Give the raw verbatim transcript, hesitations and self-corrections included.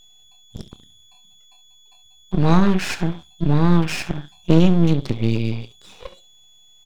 Маша, Маша и медведь.